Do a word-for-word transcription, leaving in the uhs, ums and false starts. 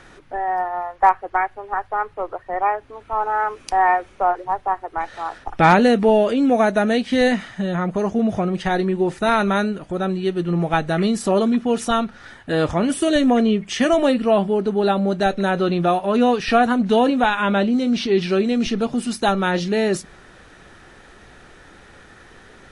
در خدمتتون هستم. صبح بخیر عرض میکنم. سوالی هست در خدمتتون هستم. بله، با این مقدمه‌ای که همکار خوبم خانم کریمی گفتن، من خودم دیگه بدون مقدمه این سوالو میپرسم. خانم سلیمانی، چرا ما یک راهبرد بلند مدت نداریم و آیا شاید هم داریم و عملی نمیشه، اجرایی نمیشه، به خصوص در مجلس؟